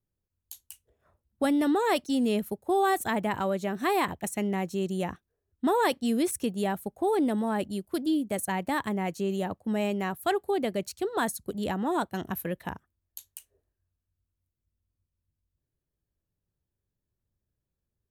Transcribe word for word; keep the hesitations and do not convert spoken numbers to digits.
Wanne mawaƙi ne ya fi kowa tsada a wajen haya a ƙasar Najeriya? Mawaƙi Wizkid ya fi kowanne mawaƙi kuɗi da tsada a Najeriya kuma yana farko daga cikin masu kuɗi a mawaƙan Afirka.